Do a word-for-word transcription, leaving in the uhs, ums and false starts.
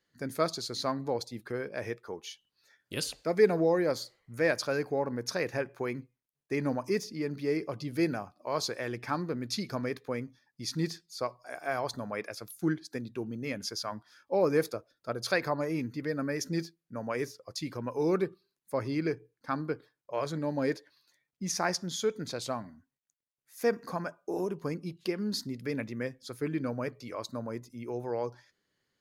den første sæson, hvor Steve Kerr er head coach. Yes. Der vinder Warriors hver tredje kvartal med tre komma fem point. Det er nummer et i N B A, og de vinder også alle kampe med ti komma et point i snit, så er også nummer et, altså fuldstændig dominerende sæson. Året efter, der er det tre komma en, de vinder med i snit, nummer et, og ti komma otte for hele kampe, også nummer et. I seksten sytten sæsonen, fem komma otte point i gennemsnit vinder de med, selvfølgelig nummer et, de er også nummer et i overall.